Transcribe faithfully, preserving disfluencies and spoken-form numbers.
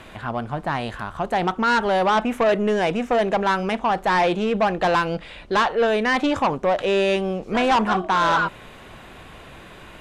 ค่ะบอลเข้าใจค่ะเข้าใจมากๆเลยว่าพี่เฟิร์นเหนื่อยพี่เฟิร์นกำลังไม่พอใจที่บอลกำลังละเลยหน้าที่ของตัวเองไม่ยอมทำตาม